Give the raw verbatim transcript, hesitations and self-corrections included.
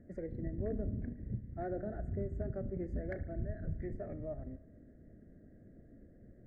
isa gashineen booda هذا كان أسكيسان كابي كيسا قال فني أسكيسا الباهر